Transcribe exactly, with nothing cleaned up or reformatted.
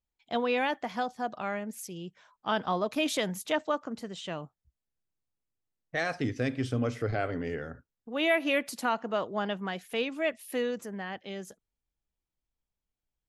And we are at the Health Hub R M C on all locations. Jeff, welcome to the show. Kathy, thank you so much for having me here. We are here to talk about one of my favorite foods, and that is